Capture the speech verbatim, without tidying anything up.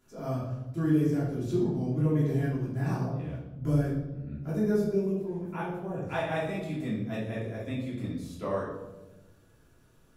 uh, three days after the Super Bowl. We don't need to handle it now. Yeah. But mm-hmm. I think that's a good look for, for I, players. I, I think you can. I, I, I think you can start